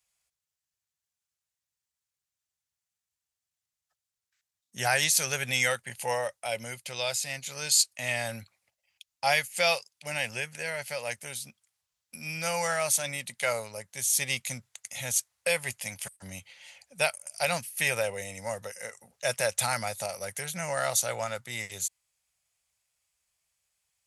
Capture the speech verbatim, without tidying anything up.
Yeah, I used to live in New York before I moved to Los Angeles, and I felt when I lived there, I felt like there's n nowhere else I need to go, like, this city can has everything for me. That I don't feel that way anymore, but, uh, at that time, I thought, like, "There's nowhere else I wanna be is"